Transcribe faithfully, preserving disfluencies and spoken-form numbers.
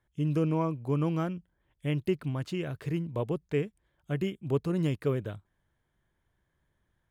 ᱤᱧ ᱫᱚ ᱱᱚᱶᱟ ᱜᱚᱱᱚᱝᱼᱟᱱ ᱮᱱᱴᱤᱠ ᱢᱟᱹᱪᱤ ᱟᱹᱠᱷᱨᱤᱧ ᱵᱟᱵᱚᱫᱛᱮ ᱟᱹᱰᱤ ᱵᱚᱛᱚᱨᱤᱧ ᱟᱹᱭᱠᱟᱹᱣ ᱮᱫᱟ ᱾